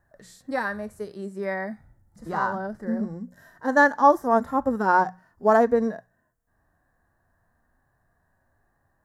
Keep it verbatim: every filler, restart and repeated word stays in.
Yeah, it makes it easier to yeah. follow through. Mm-hmm. And then also on top of that, what I've been